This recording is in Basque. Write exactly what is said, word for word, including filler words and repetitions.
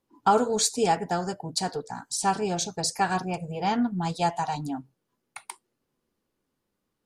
Haur guztiak daude kutsatuta, sarri oso kezkagarriak diren mailataraino.